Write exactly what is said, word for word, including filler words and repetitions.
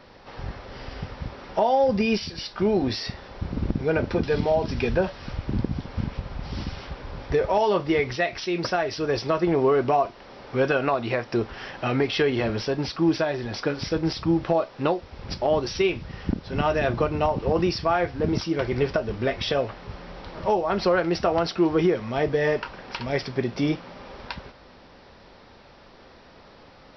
all these screws, I'm gonna put them all together. They're all of the exact same size, so there's nothing to worry about whether or not you have to uh, make sure you have a certain screw size and a certain screw port. Nope, it's all the same. So now that I've gotten out all these five, let me see if I can lift up the black shell. Oh, I'm sorry, I missed out one screw over here. My bad. It's my stupidity.